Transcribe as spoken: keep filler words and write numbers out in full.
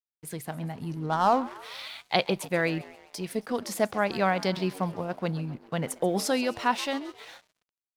obviously something that you love. Uh, It's very difficult to separate your identity from work when you when it's also your passion.